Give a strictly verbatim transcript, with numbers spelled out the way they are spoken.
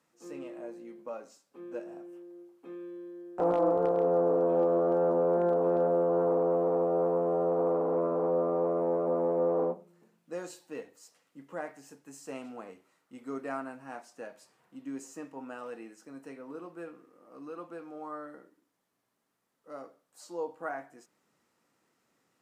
Sing it as you buzz the F. There's fifths. You practice it the same way. You go down on half steps. You do a simple melody that's going to take a little bit, a little bit more uh, slow practice.